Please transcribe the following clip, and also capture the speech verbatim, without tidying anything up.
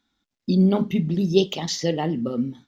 Ils n'ont publié qu'un seul album.